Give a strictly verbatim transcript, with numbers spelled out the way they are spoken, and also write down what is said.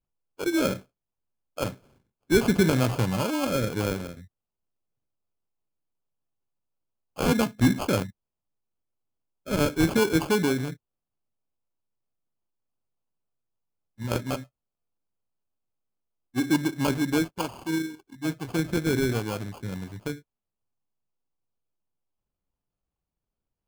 Pois é. É. Esse filme é nacional ou é, é... Ah, é da Pixar? É, esse, esse foi dois, né? Mas, mas, e- e- mas o dois pra ser, o dois pra ser em fevereiro agora no cinema, não sei?